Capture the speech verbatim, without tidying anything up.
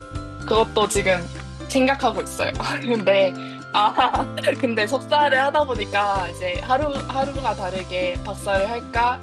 그것도 지금 생각하고 있어요. 근데 아 근데 석사를 하다 보니까 이제 하루 하루가 다르게 박사를 할까